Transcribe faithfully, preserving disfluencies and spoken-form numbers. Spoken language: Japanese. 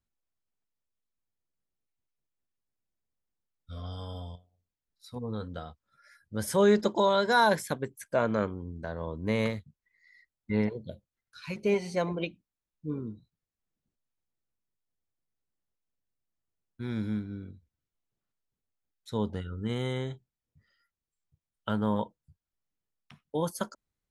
ああ、そうなんだ。まあ、そういうところが差別化なんだろうね。ね、なんか回転寿司あんまり、うん、うん、うん、うん。そうだよね。あの、大阪